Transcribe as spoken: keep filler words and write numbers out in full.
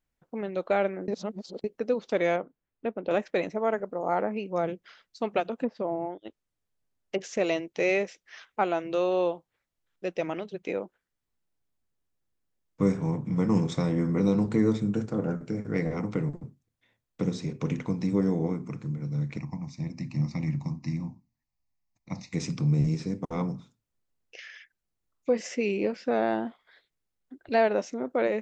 comiendo carne. Eso, eso sí que te gustaría de pronto la experiencia para que probaras. Igual son platos que son excelentes hablando de tema nutritivo. Pues o- bueno, o sea, yo en verdad nunca he ido a un restaurante vegano, pero, pero si es por ir contigo yo voy, porque en verdad quiero conocerte y quiero salir contigo. Así que si tú me dices, vamos. Pues sí, o sea, la verdad sí me parece.